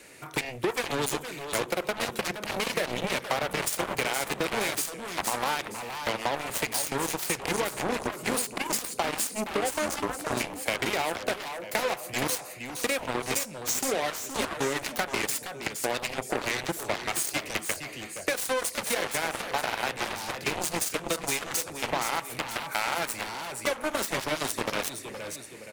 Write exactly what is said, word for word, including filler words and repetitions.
endovenoso é o tratamento de primeira linha para a versão grave da doença. A malária é um mal infeccioso febril agudo e os principais sintomas incluem febre alta, calafrios, tremores, suor e dor de cabeça. Podem ocorrer de forma cíclica. Pessoas que viajaram para a área de transmissão da doença, como a África, a Ásia e algumas regiões do Brasil